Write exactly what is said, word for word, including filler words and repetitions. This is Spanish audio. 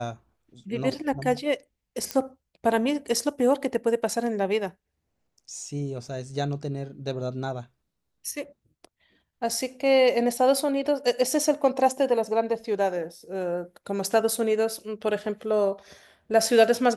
no Vivir sé, en la no- calle es lo, para mí es lo peor que te puede pasar en la vida. sí, o sea, es ya no tener de verdad nada. Sí. Así que en Estados Unidos, e- ese es el contraste de las grandes ciudades. Eh, como Estados Unidos, mm, por ejemplo, las ciudades más